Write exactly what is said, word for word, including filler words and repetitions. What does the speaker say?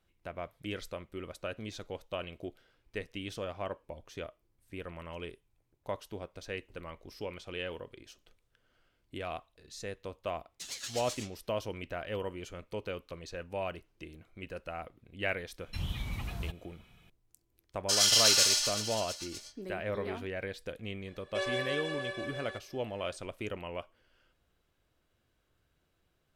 tämä virstanpylväs, tai että missä kohtaa niin kuin tehtiin isoja harppauksia firmana, oli kaksituhattaseitsemän, kun Suomessa oli Euroviisut. Ja se tota, vaatimustaso, mitä Euroviisujen toteuttamiseen vaadittiin, mitä tämä järjestö niin kuin, tavallaan raiderissaan vaatii, niin, tämä Euroviisujärjestö, niin, niin tota, siihen ei ollut niin kuin yhdelläkään suomalaisella firmalla